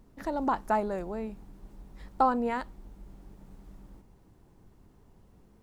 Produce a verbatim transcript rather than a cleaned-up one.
ใครลำบากใจเลยเว้ยตอนเนี้ย